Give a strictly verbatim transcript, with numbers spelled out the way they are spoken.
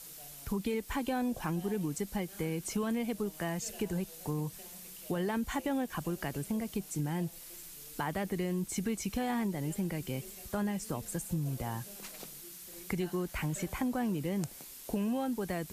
독일 파견 광부를 모집할 때 지원을 해볼까 싶기도 했고 월남 파병을 가볼까도 생각했지만 맏아들은 집을 지켜야 한다는 생각에 떠날 수 없었습니다. 그리고 당시 탄광밀은 공무원보다도